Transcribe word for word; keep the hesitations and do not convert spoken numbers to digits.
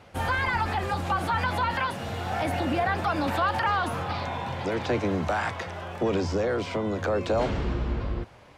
Para lo que nos pasó a nosotros, estuvieran con nosotros. They're taking back what is theirs from the cartel.